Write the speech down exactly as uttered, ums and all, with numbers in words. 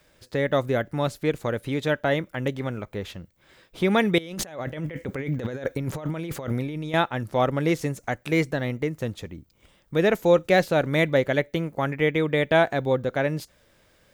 state of the atmosphere for a future time and a given location. Human beings have attempted to predict the weather informally for millennia and formally since at least the nineteenth century. Weather forecasts are made by collecting quantitative data about the current